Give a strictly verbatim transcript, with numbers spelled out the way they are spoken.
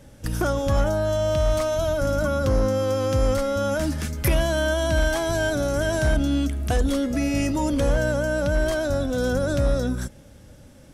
هواك كان قلبي منى